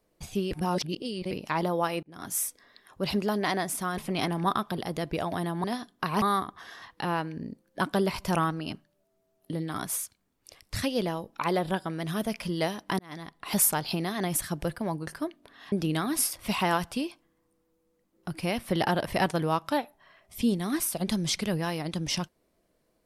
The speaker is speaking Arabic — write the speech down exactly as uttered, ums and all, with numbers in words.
تأثير باجي على وايد ناس، والحمد لله أن أنا إنسان فني أنا ما أقل أدبي أو أنا ما أقل احترامي للناس. تخيلوا على الرغم من هذا كله أنا أنا حصة الحين أنا يسخبركم وأقول لكم عندي ناس في حياتي أوكي في الأرض في أرض الواقع في ناس عندهم مشكلة وياي، عندهم مشاكل